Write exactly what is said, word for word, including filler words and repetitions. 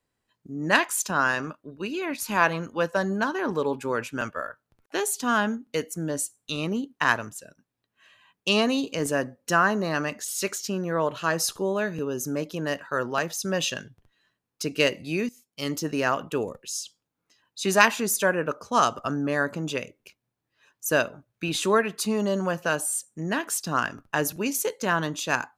Next time, we are chatting with another Little George member. This time, it's Miss Annie Adamson. Annie is a dynamic sixteen-year-old high schooler who is making it her life's mission to get youth into the outdoors. She's actually started a club, American Jake. So be sure to tune in with us next time as we sit down and chat